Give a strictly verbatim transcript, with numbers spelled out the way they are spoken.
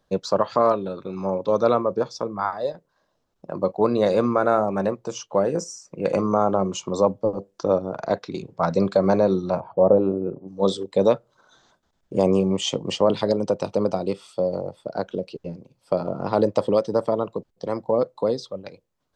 يعني بصراحة الموضوع ده لما بيحصل معايا بكون يا إما أنا ما نمتش كويس، يا إما أنا مش مظبط آه، أكلي. وبعدين كمان الحوار الموز وكده، يعني مش مش هو الحاجة اللي أنت تعتمد عليه في في أكلك يعني. فهل أنت في الوقت ده فعلا كنت نايم كوي- كويس ولا إيه؟